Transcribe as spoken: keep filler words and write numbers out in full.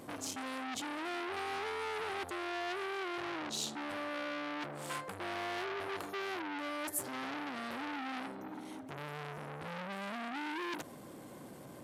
牵住我的手，缓缓地擦。